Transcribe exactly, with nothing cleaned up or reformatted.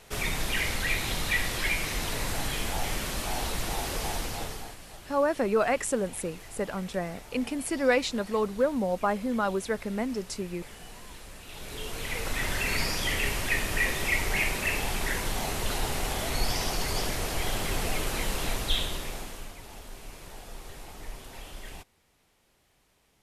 However, Your Excellency, said Andrea, in consideration of Lord Wilmore, by whom I was recommended to you,